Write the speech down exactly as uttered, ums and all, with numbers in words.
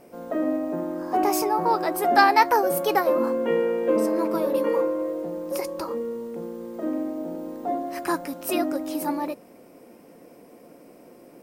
私の方がずっとあなたを好きだよ。その子よりもずっと深く強く刻まれて